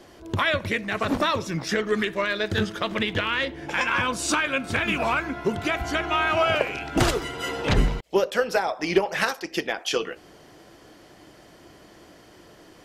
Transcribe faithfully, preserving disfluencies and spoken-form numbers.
I'll kidnap a thousand children before I let this company die, and I'll silence anyone who gets in my way! Well, it turns out that you don't have to kidnap children.